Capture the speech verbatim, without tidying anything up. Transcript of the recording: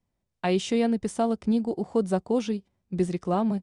А еще я написала книгу «Уход за кожей» без рекламы